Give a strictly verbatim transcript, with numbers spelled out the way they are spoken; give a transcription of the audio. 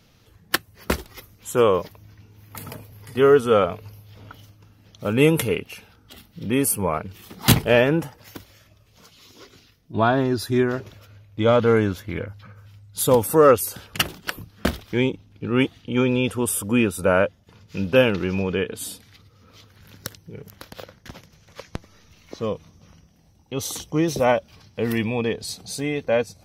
So there's a, a linkage, this one, and one is here, the other is here. So first you, you need to squeeze that and then remove this. So you squeeze that and remove this. See, that's